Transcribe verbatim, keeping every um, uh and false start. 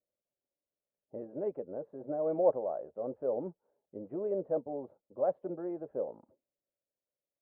His nakedness is now immortalized on film in Julian Temple's Glastonbury the Film.